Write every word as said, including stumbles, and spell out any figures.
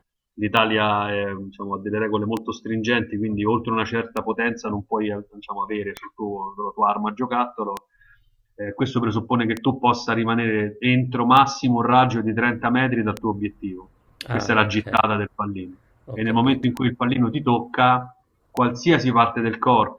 L'Italia è, diciamo, ha delle regole molto stringenti, quindi oltre una certa potenza non puoi, diciamo, avere sul tuo, sulla tua arma giocattolo. Eh, questo presuppone che tu possa rimanere entro massimo un raggio di trenta metri dal tuo obiettivo. Questa ah, è la okay. gittata del pallino. Okay. E nel momento in cui il pallino ti tocca, qualsiasi parte del corpo